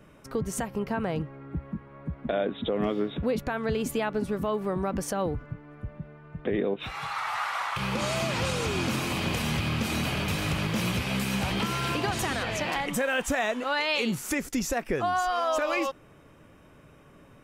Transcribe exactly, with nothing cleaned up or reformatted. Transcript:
It's called The Second Coming. Uh, Stone Roses. Which band released the albums Revolver and Rubber Soul? Beatles. You got ten out of ten. ten out of ten Oi. In fifty seconds. Oh. So he's...